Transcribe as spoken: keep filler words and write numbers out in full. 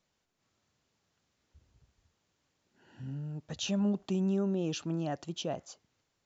почему ты не умеешь мне отвечать